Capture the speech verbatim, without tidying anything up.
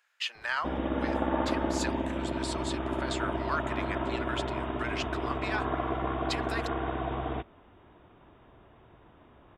Now with Tim Silk, who's an associate professor of marketing at the University of British Columbia. Tim, thanks.